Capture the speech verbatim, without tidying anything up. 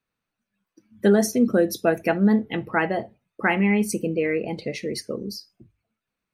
The list includes both government and private primary, secondary and tertiary schools.